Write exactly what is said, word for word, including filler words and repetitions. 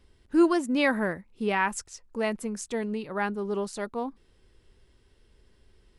"Who was near her?" he asked, glancing sternly around the little circle.